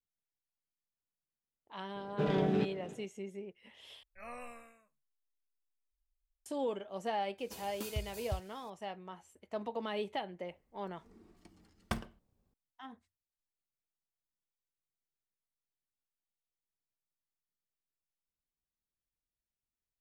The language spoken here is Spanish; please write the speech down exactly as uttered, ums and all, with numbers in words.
Ah, mira, sí, sí, sí. Sur, o sea, hay que ya ir en avión, ¿no? O sea, más, está un poco más distante, ¿o no? Ah,